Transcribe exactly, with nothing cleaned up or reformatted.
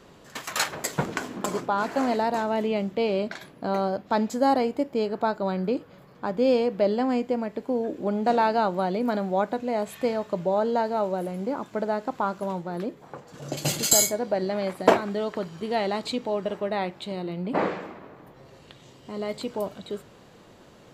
అది పాకం ఎలా రావాలి అంటే పంచదార అయితే తీగ పాకం అండి, అదే బెల్లం అయితే మటుకు ఉండలాగా అవ్వాలి. మనం వాటర్లో వేస్తే ఒక బాల్ లాగా అవ్వాలండి, అప్పటిదాకా పాకం అవ్వాలి. చూసారు కదా బెల్లం వేసాను, అందులో కొద్దిగా ఎలాచీ పౌడర్ కూడా యాడ్ చేయాలండి. ఎలాచీ పౌ చూ